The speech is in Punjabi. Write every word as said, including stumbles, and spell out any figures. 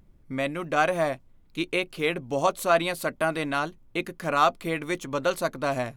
ਮੈਨੂੰ ਡਰ ਹੈ ਕਿ ਇਹ ਖੇਡ ਬਹੁਤ ਸਾਰੀਆਂ ਸੱਟਾਂ ਦੇ ਨਾਲ ਇੱਕ ਖਰਾਬ ਖੇਡ ਵਿੱਚ ਬਦਲ ਸਕਦਾ ਹੈ।